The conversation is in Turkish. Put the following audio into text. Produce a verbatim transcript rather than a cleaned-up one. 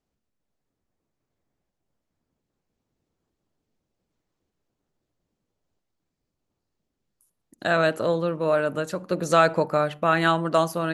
Evet olur bu arada. Çok da güzel kokar. Ben yağmurdan sonra